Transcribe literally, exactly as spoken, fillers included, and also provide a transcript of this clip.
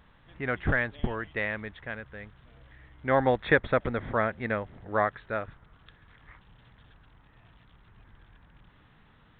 you know, transport, damage kind of thing. Normal chips up in the front, you know, rock stuff.